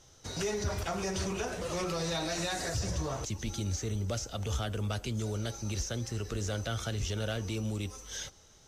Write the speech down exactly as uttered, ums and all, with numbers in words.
yéen tam am leen fulla looloo yàlla yaakaar si toi. ci Pikine Serigne Bass Abdou Khadre Mbacké ñëwoon nag ngir sant représentant xalif général des Mourides.